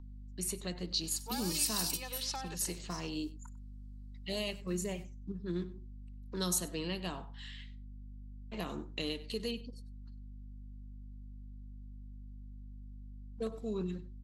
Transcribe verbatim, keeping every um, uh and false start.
bicicleta de spin, sabe? Que você faz... É, pois é. Uhum. Nossa, é bem legal. Legal. É, porque daí tu procura.